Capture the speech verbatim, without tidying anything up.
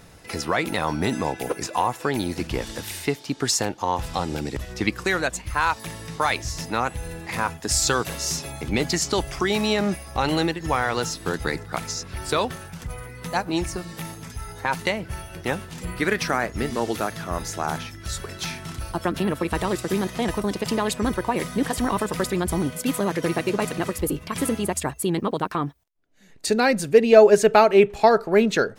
Because right now, Mint Mobile is offering you the gift of fifty percent off unlimited. To be clear, that's half price, not half the service. And Mint is still premium unlimited wireless for a great price. So that means a half day, yeah? Give it a try at mintmobile.com slash switch. Upfront payment of forty-five dollars for three-month plan equivalent to fifteen dollars per month required. New customer offer for first three months only. Speed slow after thirty-five gigabytes if network's busy. Taxes and fees extra. See mint mobile dot com. Tonight's video is about a park ranger